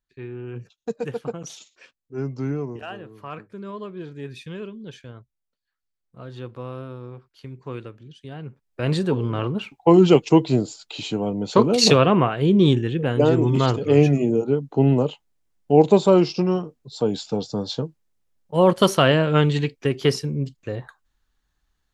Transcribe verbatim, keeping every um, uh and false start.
Ee, defans. Beni duyuyorsunuz Yani sanırım çok. farklı ne olabilir diye düşünüyorum da şu an. Acaba kim koyulabilir? Yani bence de Ko- bunlardır. Koyacak çok ins- kişi var Çok mesela kişi da. var ama en iyileri bence Yani işte bunlardır en hocam. iyileri bunlar. Orta saha üçlünü say istersen sen. Orta sahaya öncelikle kesinlikle.